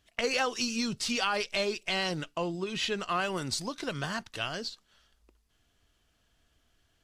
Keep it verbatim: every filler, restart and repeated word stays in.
A L E U T I A N, Aleutian Islands. Look at a map, guys.